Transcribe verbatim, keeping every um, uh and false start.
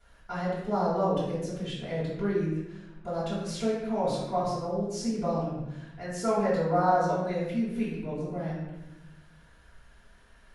I had to fly low to get sufficient air to breathe, but I took a straight course across an old sea bottom, and so had to rise only a few feet above the ground.